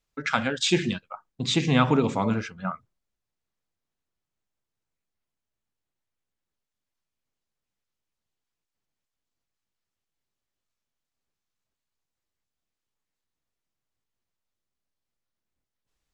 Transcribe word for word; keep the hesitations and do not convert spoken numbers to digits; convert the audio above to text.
不是产权是七十年对吧？你七十年后这个房子是什么样的？